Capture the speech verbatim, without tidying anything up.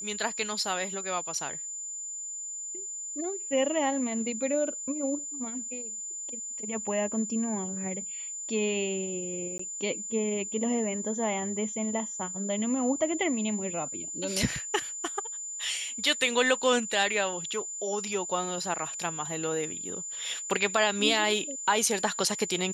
mientras que no sabes lo que va a pasar. No sé realmente, pero r- me gusta más que, que la historia pueda continuar, que, que, que, que los eventos se vayan desenlazando. Y no me gusta que termine muy rápido, ¿entendés? Yo tengo lo contrario a vos. Yo odio cuando se arrastra más de lo debido. Porque para mí hay, hay ciertas cosas que tienen